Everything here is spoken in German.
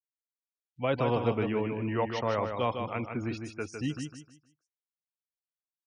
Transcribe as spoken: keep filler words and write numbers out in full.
Weitere Rebellionen in Yorkshire brachen angesichts des Siegs